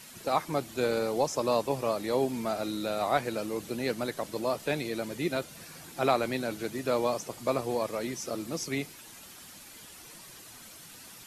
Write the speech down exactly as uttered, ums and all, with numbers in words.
أحمد، وصل ظهر اليوم العاهل الأردني الملك عبد الله الثاني إلى مدينة العلمين الجديدة، واستقبله الرئيس المصري